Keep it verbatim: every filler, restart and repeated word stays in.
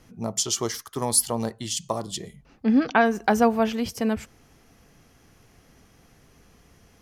na przyszłość, w którą stronę iść bardziej. Mhm, a, a zauważyliście na przykład